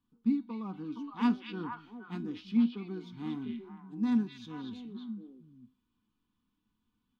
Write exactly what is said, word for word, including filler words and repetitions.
people of his pasture and the sheep of his hand. And then it says,